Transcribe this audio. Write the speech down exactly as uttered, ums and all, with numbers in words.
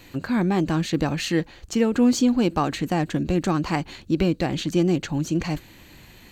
科尔曼当时表示，激流中心会保持在准备状态，以备短时间内重新开放。